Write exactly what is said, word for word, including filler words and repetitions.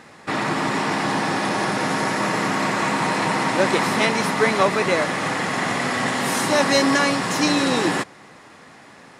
Look at Sandy Spring over there. seven nineteen.